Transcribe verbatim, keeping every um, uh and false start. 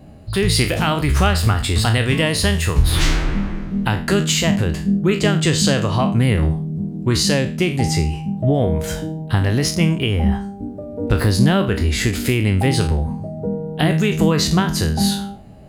Exclusive Aldi price matches and everyday essentials. At Good Shepherd, we don't just serve a hot meal, we serve dignity, warmth, and a listening ear. Because nobody should feel invisible. Every voice matters.